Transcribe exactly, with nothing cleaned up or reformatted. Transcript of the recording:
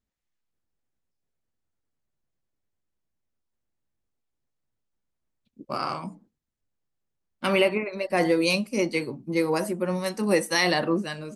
Wow. A mí la que me cayó bien, que llegó, llegó así por un momento, fue esta de la rusa, ¿no?